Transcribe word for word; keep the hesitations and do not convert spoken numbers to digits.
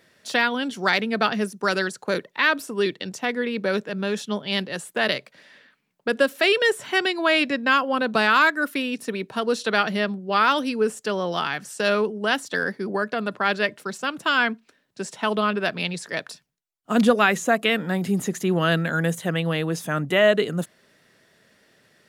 challenge, writing about his brother's, quote, absolute integrity, both emotional and aesthetic. But the famous Hemingway did not want a biography to be published about him while he was still alive. So Lester, who worked on the project for some time, just held on to that manuscript. On July second, nineteen sixty-one, Ernest Hemingway was found dead in the